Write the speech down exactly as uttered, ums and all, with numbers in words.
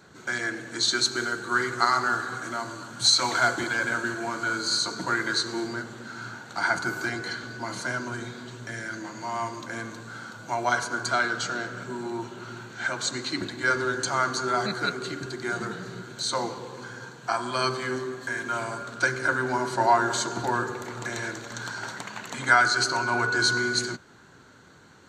And it's just been a great honor, and I'm so happy that everyone is supporting this movement. I have to thank my family and my mom and my wife, Natalia Trent, who helps me keep it together in times that I couldn't keep it together. So I love you, and uh, thank everyone for all your support. And you guys just don't know what this means to me.